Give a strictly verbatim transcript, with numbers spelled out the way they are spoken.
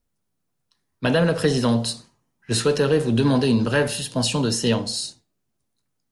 Madame la présidente, je souhaiterais vous demander une brève suspension de séance.